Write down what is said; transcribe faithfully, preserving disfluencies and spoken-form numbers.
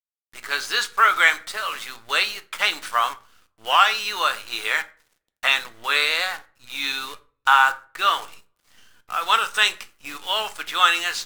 Because this program tells you where you came from, why you are here, and where you are going. I want to thank you all for joining us.